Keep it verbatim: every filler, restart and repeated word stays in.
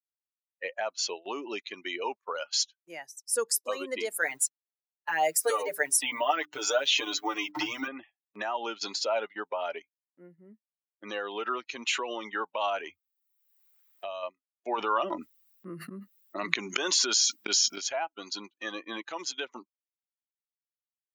absolutely can be oppressed. Yes. So explain the demon. difference. Uh, explain so, the difference. Demonic possession is when a demon now lives inside of your body. Mm-hmm. And they're literally controlling your body um, for their own. Mm-hmm. I'm convinced this this this happens, and, and, it, and it comes in different